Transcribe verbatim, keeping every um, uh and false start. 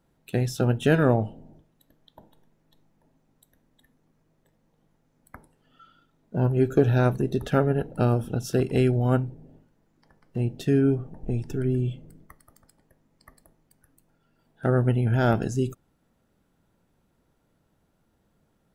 Okay, so in general, um, you could have the determinant of, let's say, A one, A two, A three, however many you have, is equal